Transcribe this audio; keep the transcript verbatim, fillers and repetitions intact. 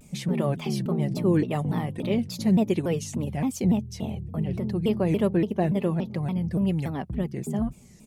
심으로 다시 보면 좋을 영화들을 추천해드리고 있습니다. 시네챗 오늘도 독일 권리법을 기반으로 활동하는 독립영화 프로듀서